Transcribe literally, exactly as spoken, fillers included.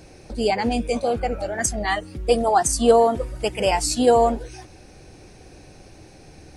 cotidianamente en todo el territorio nacional de innovación, de creación,